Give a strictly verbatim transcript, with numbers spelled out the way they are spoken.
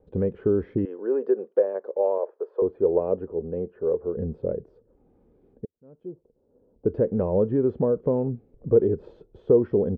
to make sure she really didn't back off the sociological nature of her insights. It's not just the technology of the smartphone, but its social